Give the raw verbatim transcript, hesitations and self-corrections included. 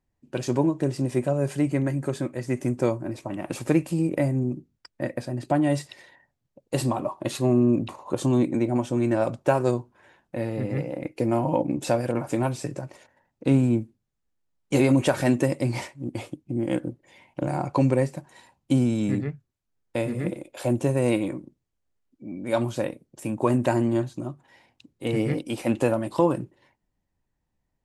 Pero supongo que el significado de friki en México es, es distinto en España. Eso, friki en, eh, o sea, en España es, es malo, es un, es un, digamos, un inadaptado Ujú. eh, que no sabe relacionarse y tal. Y, y había mucha gente en, en el- en la cumbre esta y Ujú. Ujú. eh, gente de, digamos, de cincuenta años, ¿no? Eh, Ujú. y gente también joven.